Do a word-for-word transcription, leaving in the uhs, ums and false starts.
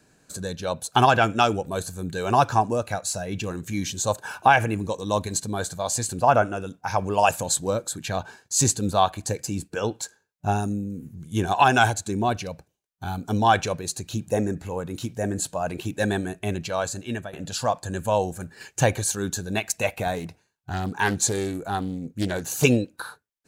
to their jobs, and I don't know what most of them do, and I can't work out Sage or Infusionsoft. I haven't even got the logins to most of our systems. I don't know the, how Lithos works, which our systems architect he's built. Um, you know, I know how to do my job, um, and my job is to keep them employed and keep them inspired and keep them em- energized and innovate and disrupt and evolve and take us through to the next decade, um, and to um, you know think